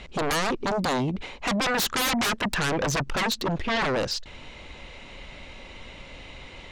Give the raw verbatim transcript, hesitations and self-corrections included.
He might, indeed, have been described at the time as a post-imperialist.